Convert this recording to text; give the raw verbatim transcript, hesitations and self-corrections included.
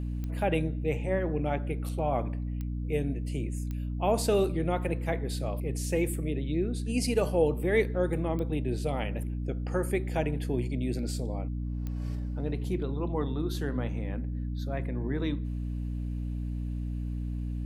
cutting, the hair will not get clogged in the teeth. Also, you're not going to cut yourself. It's safe for me to use, easy to hold, very ergonomically designed. The perfect cutting tool you can use in a salon. I'm going to keep it a little more looser in my hand so I can really